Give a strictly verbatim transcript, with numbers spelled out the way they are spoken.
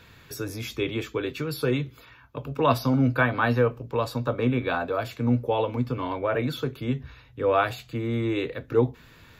essas histerias coletivas, isso aí, a população não cai mais, a população está bem ligada. Eu acho que não cola muito não. Agora isso aqui, eu acho que é preocupante.